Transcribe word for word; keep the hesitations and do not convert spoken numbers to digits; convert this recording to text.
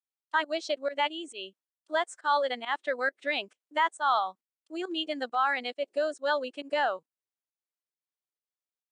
I wish it were that easy. Let's call it an after-work drink, that's all. We'll meet in the bar and if it goes well we can go.